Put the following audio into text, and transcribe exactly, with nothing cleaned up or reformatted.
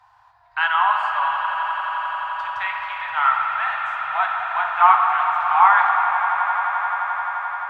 And also, to take heed in our midst, what, what doctrines are